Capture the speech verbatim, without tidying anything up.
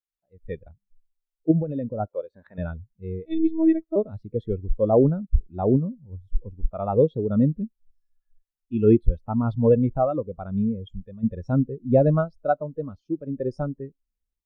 etcétera. Un buen elenco de actores en general. Eh, el mismo director, así que si os gustó la una, la uno, os, os gustará la dos seguramente. Y lo dicho, está más modernizada, lo que para mí es un tema interesante. Y además trata un tema súper interesante